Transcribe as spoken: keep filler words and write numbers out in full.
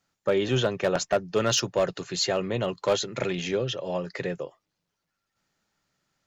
Països en què l'Estat dóna suport oficialment al cos religiós o al credo.